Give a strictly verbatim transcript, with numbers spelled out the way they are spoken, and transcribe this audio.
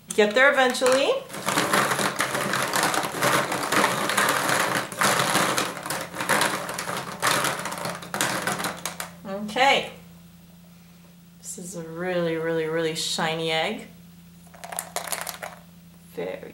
Get there eventually. Okay. This is a really, really, really shiny egg. Very